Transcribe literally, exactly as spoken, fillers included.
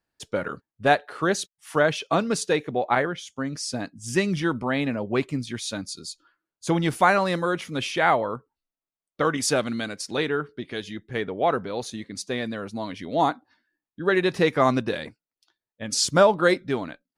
better. That crisp, fresh, unmistakable Irish Spring scent zings your brain and awakens your senses. So when you finally emerge from the shower thirty-seven minutes later, because you pay the water bill so you can stay in there as long as you want, you're ready to take on the day and smell great doing it.